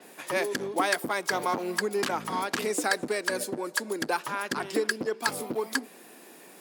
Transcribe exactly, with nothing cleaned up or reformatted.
Why I find Jama on winning a inside bed, and so want to win that. I didn't pass one to